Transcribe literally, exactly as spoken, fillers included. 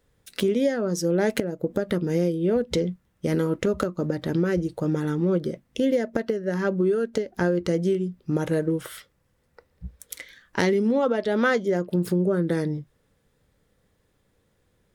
Fikiria wazo lake la kupata mayai yote yanayotoka kwa bata maji kwa mara moja ili apate dhahabu yote awe tajiri maradufu. Alimuua bata maji na kumfungua ndani.